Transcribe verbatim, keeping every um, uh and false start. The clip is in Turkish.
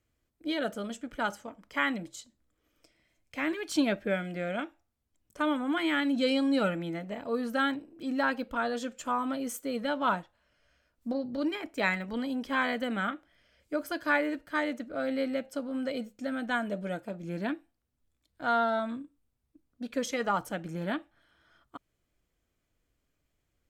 Yaratılmış bir platform. Kendim için. Kendim için yapıyorum diyorum. Tamam ama yani yayınlıyorum yine de. O yüzden illaki paylaşıp çoğalma isteği de var. Bu, bu net yani. Bunu inkar edemem. Yoksa kaydedip kaydedip öyle laptopumda editlemeden de bırakabilirim. Um, bir köşeye de atabilirim.